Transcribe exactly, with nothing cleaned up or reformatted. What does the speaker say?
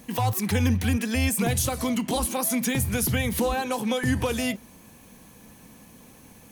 Die Warzen können Blinde lesen, ein Schlag und du brauchst Synthesen, deswegen vorher noch mal überlegen.